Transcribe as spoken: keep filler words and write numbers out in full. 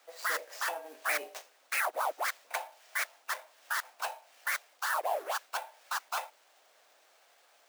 six, seven, eight.